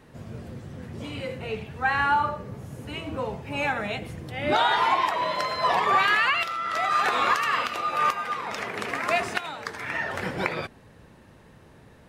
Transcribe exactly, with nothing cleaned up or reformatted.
She is a proud single parent. Hey. Right? Where's Sean?